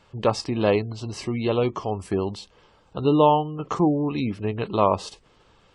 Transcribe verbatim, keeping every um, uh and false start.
from dusty lanes and through yellow cornfields, and the long, cool evening at last,